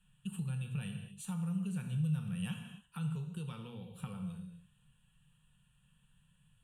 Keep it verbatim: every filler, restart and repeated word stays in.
खुगानिफ्राय सामब्राम गोजानि मोनामनाया आंखौ गोबाल' खालामो।